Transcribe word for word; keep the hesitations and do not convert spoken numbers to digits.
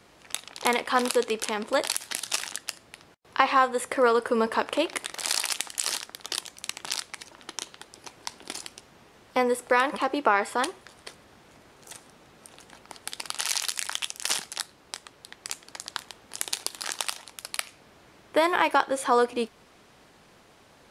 and it comes with the pamphlet. I have this Kirilikuma cupcake, and this brown capybara-san, then I got this Hello Kitty.